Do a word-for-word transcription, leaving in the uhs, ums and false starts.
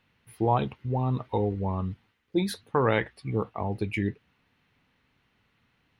Flight one oh one, please correct your altitude.